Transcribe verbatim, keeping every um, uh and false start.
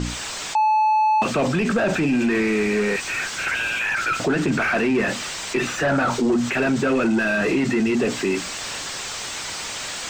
طب ليك بقى في في المأكولات البحرية السمك والكلام ده ولا ايه دنيتك فيه؟